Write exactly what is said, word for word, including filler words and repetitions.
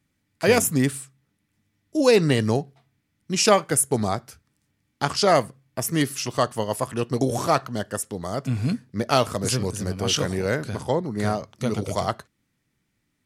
היה סניף, הוא איננו, נשאר כספומט, עכשיו הסניף שלך כבר הפך להיות מרוחק מהכספומט, מעל חמש מאות מטר כנראה, נכון? הוא נהיה מרוחק.